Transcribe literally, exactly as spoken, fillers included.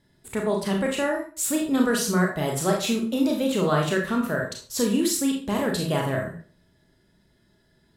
Comfortable temperature? Sleep Number smart beds let you individualize your comfort, so you sleep better together.